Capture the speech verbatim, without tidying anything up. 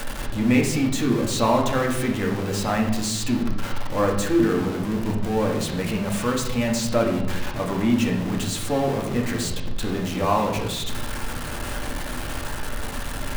You may see, too, a solitary figure with a scientist's stoop, or a tutor with a group of boys making a first-hand study of a region which is full of interest to the geologist.